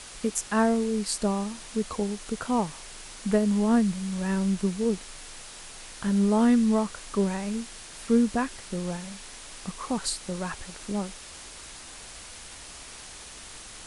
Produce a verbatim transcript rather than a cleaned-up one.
Its arrowy star recalled the car, then winding round the wood, and lime rock grey threw back the ray across the rapid flood.